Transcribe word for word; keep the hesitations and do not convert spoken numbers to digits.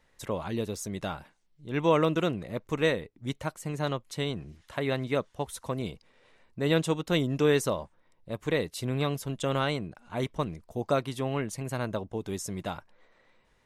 것으로 알려졌습니다. 일부 언론들은 애플의 위탁 생산업체인 타이완 기업 폭스콘이 내년 초부터 인도에서 애플의 지능형 손전화인 아이폰 고가 기종을 생산한다고 보도했습니다.